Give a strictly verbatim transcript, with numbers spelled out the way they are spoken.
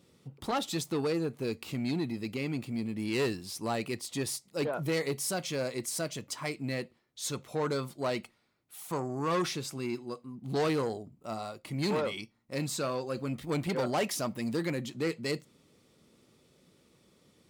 Plus, just the way that the community, the gaming community is, like, it's just, like, yeah. there. It's such a, it's such a tight-knit, supportive, like, ferociously lo- loyal uh, community. Loyal. And so, like, when when people yeah. like something, they're going to, they, they